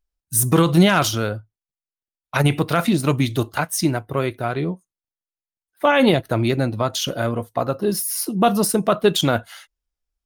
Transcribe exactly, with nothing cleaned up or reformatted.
zbrodniarzy, a nie potrafisz zrobić dotacji na projekt Ariów? Fajnie, jak tam jeden, dwa, trzy euro wpada, to jest bardzo sympatyczne.